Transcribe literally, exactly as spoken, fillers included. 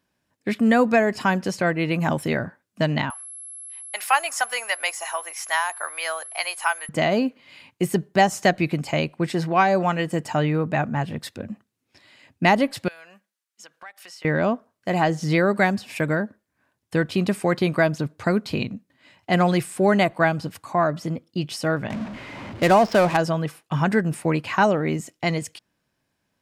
There's no better time to start eating healthier than now. And finding something that makes a healthy snack or meal at any time of the day is the best step you can take, which is why I wanted to tell you about Magic Spoon. Magic Spoon is a breakfast cereal that has zero grams of sugar, thirteen to fourteen grams of protein, and only four net grams of carbs in each serving. It also has only one hundred forty calories and is